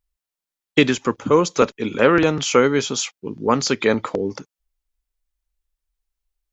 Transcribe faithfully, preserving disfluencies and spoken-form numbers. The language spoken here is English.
It is proposed that Ilarion services will once again called